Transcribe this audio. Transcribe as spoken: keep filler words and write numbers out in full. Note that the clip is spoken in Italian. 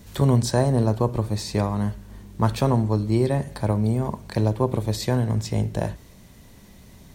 Tu non sei nella tua professione, ma ciò non vuol dire, caro mio, che la tua professione non sia in te.